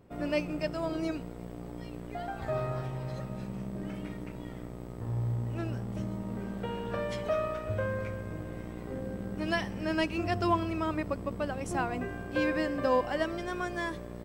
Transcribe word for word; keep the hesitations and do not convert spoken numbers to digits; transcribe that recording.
na naging katuwang ni... Na, na, na, na naging katuwang ni Mami pagpapalaki sa akin. Even though, alam niyo naman na